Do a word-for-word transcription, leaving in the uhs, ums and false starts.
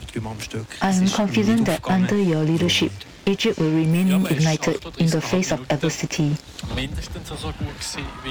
I am confident that under your leadership, Egypt will remain ignited in the face of adversity.